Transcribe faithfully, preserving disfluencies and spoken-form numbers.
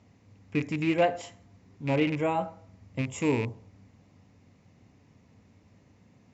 Prithviraj, Narendra and Choor.